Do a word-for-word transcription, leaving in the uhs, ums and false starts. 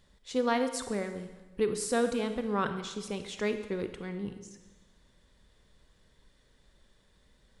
She lighted squarely, but it was so damp and rotten that she sank straight through it to her knees.